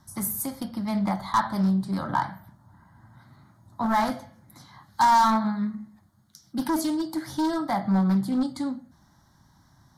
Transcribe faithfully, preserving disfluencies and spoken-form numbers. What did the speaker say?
specific event that happened into your life. All right? Um, because you need to heal that moment. You need to